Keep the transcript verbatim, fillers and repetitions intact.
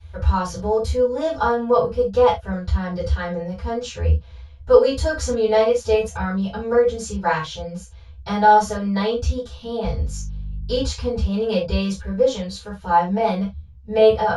possible to live on what we could get from time to time in the country, but we took some United States Army emergency rations and also ninety cans, each containing a day's provisions for five men, made up